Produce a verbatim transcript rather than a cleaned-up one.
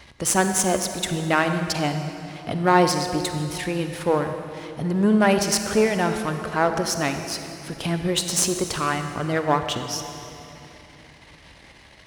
The sun sets between nine and ten, and rises between three and four, and the moonlight is clear enough on cloudless nights for campers to see the time on their watches.